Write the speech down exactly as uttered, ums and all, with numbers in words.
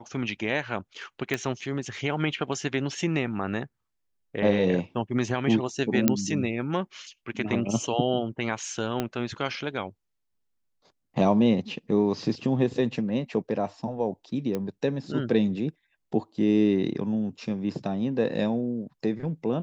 filme de guerra, porque são filmes realmente para você ver no cinema, né? É, É, são filmes realmente para com você ver no tudo. cinema, porque tem Aham. som, tem ação, então isso que eu acho legal. Realmente, eu assisti um recentemente, Operação Valkyria, eu até me Hum, surpreendi, porque eu não tinha visto ainda. É um, teve um plano